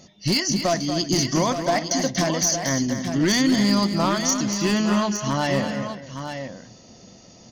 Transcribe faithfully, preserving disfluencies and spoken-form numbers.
His body is brought back to the palace and Brunhild mounts the funeral pyre.